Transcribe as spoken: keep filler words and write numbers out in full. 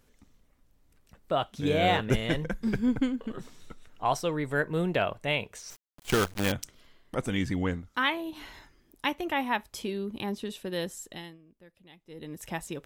Fuck yeah, yeah. man. Also, Revert Mundo. Thanks. Sure, yeah. That's an easy win. I I think I have two answers for this, and they're connected, and it's Cassiopeia